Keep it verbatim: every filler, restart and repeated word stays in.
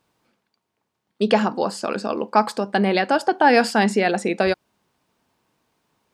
mikähän vuosi se olisi ollut, kaksituhattaneljätoista tai jossain siellä, siitä on jo